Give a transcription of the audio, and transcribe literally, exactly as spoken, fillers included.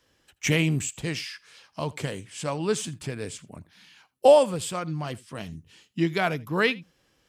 James Tish. Okay, so listen to this one. All of a sudden, my friend, you got a great